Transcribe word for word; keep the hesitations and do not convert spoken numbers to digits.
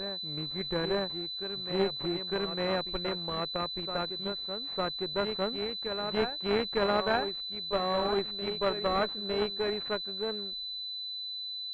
मिगी डर है जेकर मैं जेकर मैं अपने माता पिता की सच दसन जे के चला दा इसकी बाओ इसकी बर्दाश्त नहीं करी सकगन।